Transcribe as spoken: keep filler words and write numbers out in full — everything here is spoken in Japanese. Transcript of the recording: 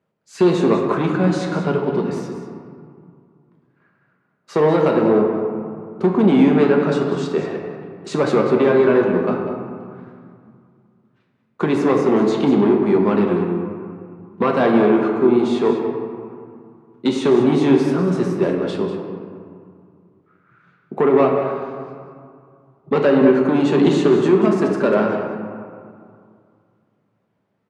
聖書が繰り返し語ることです。その中でも特に有名な箇所としてしばしば取り上げられるのが、クリスマスの時期にもよく読まれるマタイによる福音書一章にじゅうさん節でありましょう。これはマタイによる福音書一章じゅうはち節から